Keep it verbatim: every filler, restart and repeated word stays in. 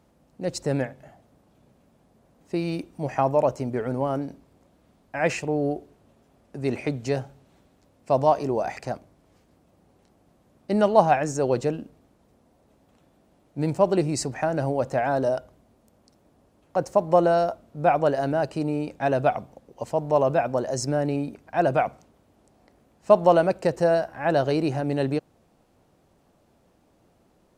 نجتمع في محاضرة بعنوان عشر ذي الحجة فضائل وأحكام. إن الله عز وجل من فضله سبحانه وتعالى قد فضل بعض الأماكن على بعض، وفضل بعض الأزمان على بعض، فضل مكة على غيرها من البقاع